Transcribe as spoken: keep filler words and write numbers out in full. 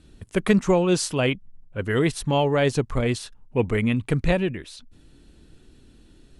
If the control is slight, a very small rise of price will bring in competitors.